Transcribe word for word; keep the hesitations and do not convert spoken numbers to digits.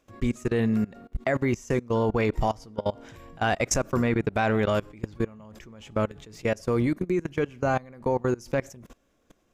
beats it in every single way possible, uh, except for maybe the battery life, because we don't know too much about it just yet. So you can be the judge of that. I'm going to go over the specs and